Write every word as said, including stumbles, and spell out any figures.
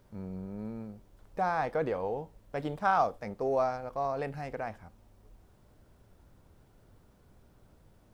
อืมได้ก็เดี๋ยวไปกินข้าวแต่งตัวแล้วก็เล่นให้ก็ได้ครับ